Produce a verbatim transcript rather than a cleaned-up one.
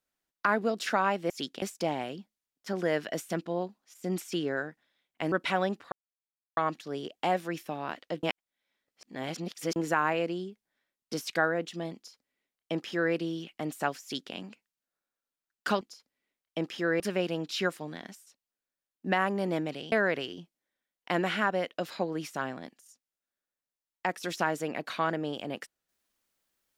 I will try this day to live a simple, sincere, and repelling promptly every thought of anxiety, discouragement, impurity, and self-seeking. Cult, cultivating cheerfulness, magnanimity, charity, and the habit of holy silence. Exercising economy and